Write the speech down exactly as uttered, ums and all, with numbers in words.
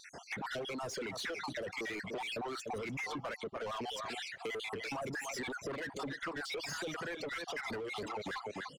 hay una selección para que podamos escoger bien, para que podamos tomar decisiones correctas. Yo creo que eso es el reto, el reto que debe ser como